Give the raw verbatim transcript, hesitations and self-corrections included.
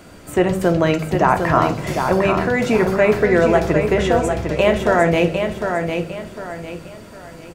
citizen link dot com. And we encourage you to pray for your elected officials and for our nation.